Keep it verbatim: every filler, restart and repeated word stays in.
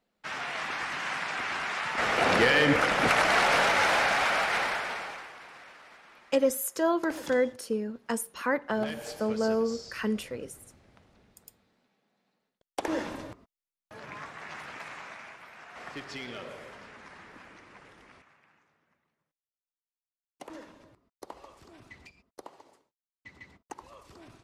Game. It is still referred to as part of Next the Low six. Countries. fifteen love.